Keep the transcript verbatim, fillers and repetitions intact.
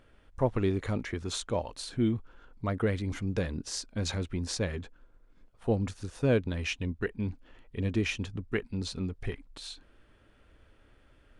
properly the country of the Scots, who, migrating from thence, as has been said, formed the third nation in Britain, in addition to the Britons and the Picts.